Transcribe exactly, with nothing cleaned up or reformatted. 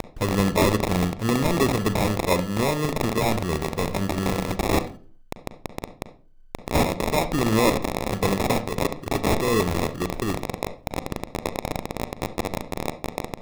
other than by the king, and the numbers of the Bundestag normally exaggerated their engineering success. The popular vote is very popular, with a conservative to the truth.